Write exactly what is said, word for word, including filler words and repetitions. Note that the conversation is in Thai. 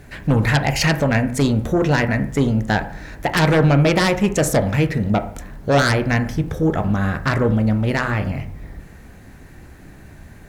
หนูทำแอคชั่นตรงนั้นจริงพูดไลน์นั้นจริงแต่แต่อารมณ์มันไม่ได้ที่จะส่งให้ถึงแบบไลน์นั้นที่พูดออกมาอารมณ์มันยังไม่ได้ไง